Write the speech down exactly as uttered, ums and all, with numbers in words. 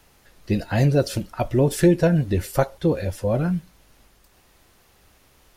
Den Einsatz von Upload-Filtern de facto erfordern?